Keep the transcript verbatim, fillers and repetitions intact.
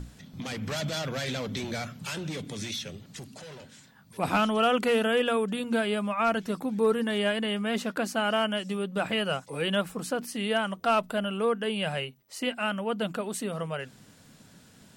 my brother Raila Odinga and the opposition to call off. waxaan walaalkay Raila Odinga iyo mucaaradka ku boorinayaa inay meesha ka saaraan dibadbaxyada oo inay fursad siiyaan qaabkan loo dhan yahay si aan wadanka u sii horumarin.